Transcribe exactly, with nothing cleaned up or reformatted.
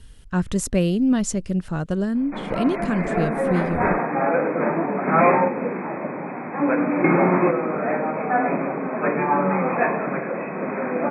After Spain, my second fatherland, any country of free Europe.